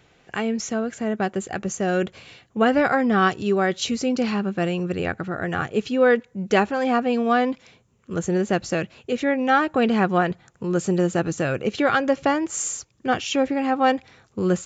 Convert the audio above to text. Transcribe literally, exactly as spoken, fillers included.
I am so excited about this episode. Whether or not you are choosing to have a wedding videographer or not, if you are definitely having one, listen to this episode. If you're not going to have one, listen to this episode. If you're on the fence, not sure if you're going to have one, listen.